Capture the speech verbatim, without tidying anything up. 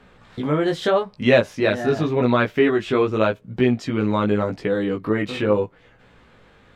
You remember this show? Yes, yes. Yeah. This was one of my favorite shows that I've been to in London, Ontario. Great show.